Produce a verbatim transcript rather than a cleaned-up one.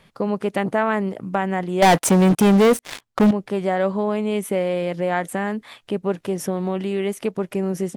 como que tanta ban- banalidad, ¿sí me entiendes? Como que ya los jóvenes se realzan que porque somos libres, que porque nos